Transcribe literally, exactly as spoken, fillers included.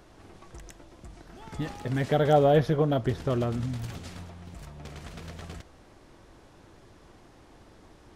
Me he cargado a ese con una pistola.